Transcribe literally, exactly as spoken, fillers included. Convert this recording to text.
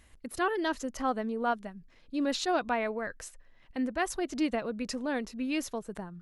It's not enough to tell them you love them. You must show it by your works, and the best way to do that would be to learn to be useful to them.